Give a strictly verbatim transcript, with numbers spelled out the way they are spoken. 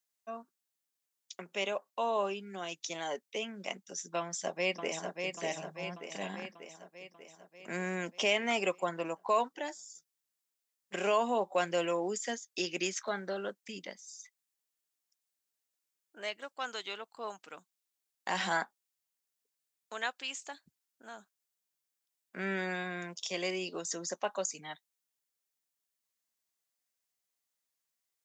No. Pero hoy no hay quien la detenga, entonces vamos a ver, Vamos a déjame ver, pensar déjame en ver, déjame otra. ver, déjame ver, déjame ver, Mm, déjame ver, ¿qué déjame negro ver, cuando lo déjame ver. compras? Rojo cuando lo usas y gris cuando lo tiras. Negro cuando yo lo compro. Ajá. ¿Una pista? No. Mm, ¿qué le digo? Se usa para cocinar.